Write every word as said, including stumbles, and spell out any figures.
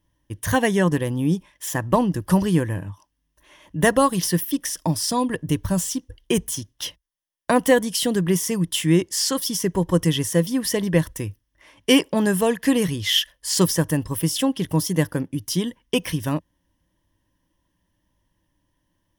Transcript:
Les travailleurs de la nuit, sa bande de cambrioleurs. D'abord, ils se fixent ensemble des principes éthiques. Interdiction de blesser ou tuer, sauf si c'est pour protéger sa vie ou sa liberté. Et on ne vole que les riches, sauf certaines professions qu'ils considèrent comme utiles, écrivains,